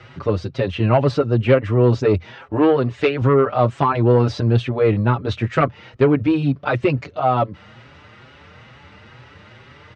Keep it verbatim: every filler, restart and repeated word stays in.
close attention. And all of a sudden the judge rules, they rule in favor of Fani Willis and Mister Wade and not Mister Trump. There would be, I think, um,